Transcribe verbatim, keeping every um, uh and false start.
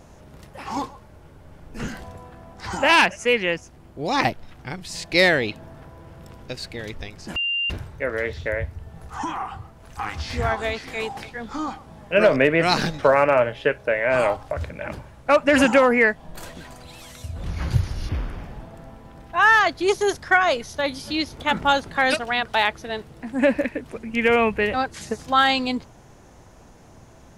Ah, Sages. What? I'm scary. Of scary things. You're very scary. You are very scary. This room. I don't know. Maybe it's a piranha on a ship thing. I don't fucking know. Oh, there's a door here. Ah, Jesus Christ! I just used Cat Paw's car as a ramp by accident. You don't open it. You know what? Flying into